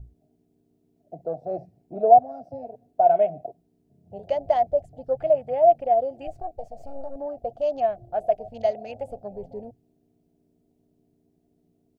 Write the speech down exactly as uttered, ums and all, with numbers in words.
Entonces, y lo vamos a hacer para México. El cantante explicó que la idea de crear el disco empezó siendo muy pequeña, hasta que finalmente se convirtió en un